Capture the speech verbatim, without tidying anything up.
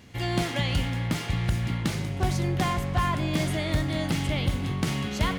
The rain, pushing past bodies into the train. Shop